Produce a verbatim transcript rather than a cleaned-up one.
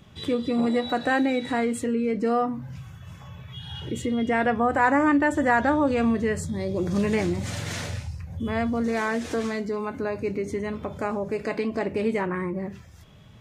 क्योंकि मुझे पता नहीं था, इसलिए जो इसी में ज़्यादा बहुत आधा घंटा से ज़्यादा हो गया मुझे इसमें ढूंढने में। मैं बोली आज तो मैं जो मतलब कि डिसीजन पक्का होके कटिंग करके ही जाना है घर।